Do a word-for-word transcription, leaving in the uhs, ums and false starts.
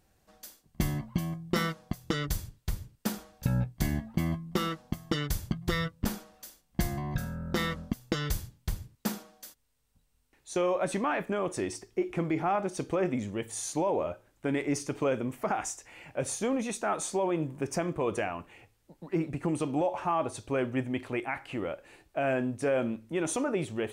So as you might have noticed, it can be harder to play these riffs slower than it is to play them fast. As soon as you start slowing the tempo down, it becomes a lot harder to play rhythmically accurate. And um, you know, some of these riffs